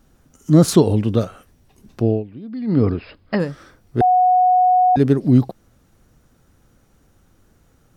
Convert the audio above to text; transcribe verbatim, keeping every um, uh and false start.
nasıl oldu da boğulduğu bilmiyoruz. Evet. Ve bir uyku